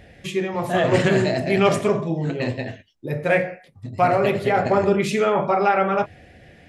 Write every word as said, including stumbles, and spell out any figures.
riusciremo a farlo più di nostro pugno. Le tre parole chiave, quando riuscivamo a parlare a malapena